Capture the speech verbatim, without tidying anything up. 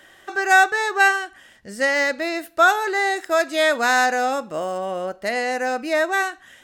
Dobra była, żeby w pole chodziła, robotę robiła.